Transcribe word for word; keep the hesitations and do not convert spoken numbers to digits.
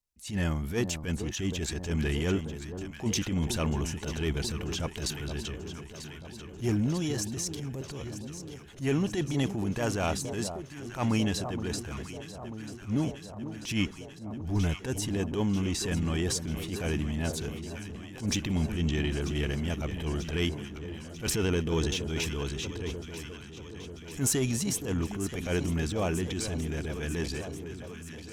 ține în veci pentru cei ce se tem de El, cum citim în Psalmul o sută trei, versetul șaptesprezece. El nu este schimbător. El nu te binecuvântează astăzi ca mâine să te blesteme. Nu, ci bunătățile Domnului se înnoiesc în fiecare dimineață, cum citim în Plângerile lui Ieremia, capitolul trei, versetele douăzeci și doi și douăzeci și trei. Însă există lucruri pe care Dumnezeu alege să ni le reveleze.